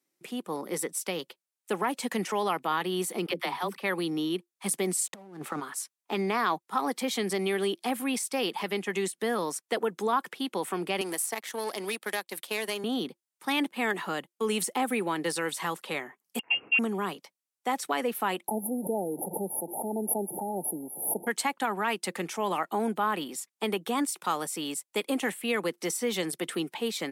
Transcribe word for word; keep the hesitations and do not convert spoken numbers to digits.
people is at stake. The right to control our bodies and get the health care we need has been stolen from us. And now, politicians in nearly every state have introduced bills that would block people from getting the sexual and reproductive care they need. Planned Parenthood believes everyone deserves health care. It's a human right. That's why they fight every day to push for common sense policies to protect our right to control our own bodies and against policies that interfere with decisions between patients